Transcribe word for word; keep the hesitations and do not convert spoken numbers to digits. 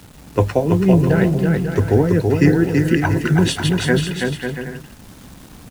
The following night, the boy appeared at the alchemist's tent.